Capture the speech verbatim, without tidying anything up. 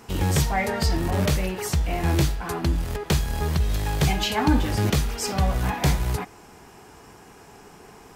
inspires and motivates and um, and challenges me. So I, I